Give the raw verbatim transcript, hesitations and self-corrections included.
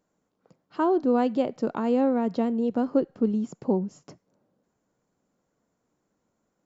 how do I get to Ayer Rajah Neighbourhood Police Post